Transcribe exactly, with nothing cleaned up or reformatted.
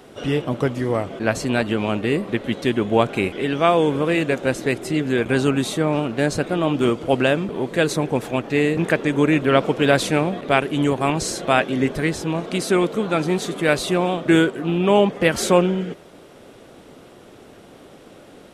pied en Côte d'Ivoire. Lassina Diomandé, député de Bouaké. Il va ouvrir des perspectives de résolution d'un certain nombre de problèmes auxquels sont confrontés une catégorie de la population par ignorance, par illettrisme, qui se retrouve dans une situation de non-personne.